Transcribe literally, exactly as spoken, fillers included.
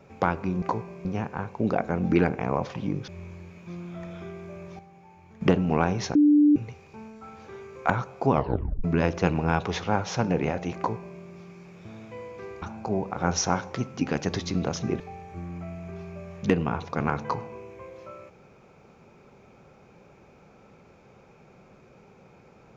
paginya aku gak akan bilang I love you. Dan mulai saat ini aku akan belajar menghapus rasa dari hatiku. Aku akan sakit jika jatuh cinta sendiri. Dan maafkan aku.